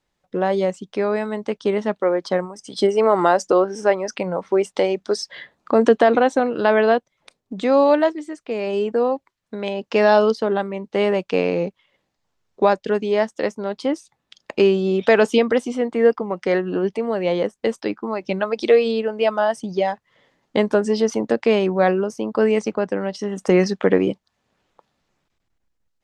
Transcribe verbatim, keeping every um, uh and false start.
playa, así que obviamente quieres aprovechar muchísimo más todos esos años que no fuiste y pues con total razón, la verdad, yo las veces que he ido me he quedado solamente de que cuatro días, tres noches, y pero siempre sí he sentido como que el último día ya es- estoy como de que no me quiero ir un día más y ya. Entonces yo siento que igual los cinco días y cuatro noches estaría súper bien.